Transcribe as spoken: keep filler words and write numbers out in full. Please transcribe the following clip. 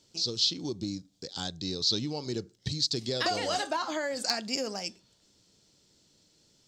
So she would be the ideal. So you want me to piece together? But what about her is ideal? Like,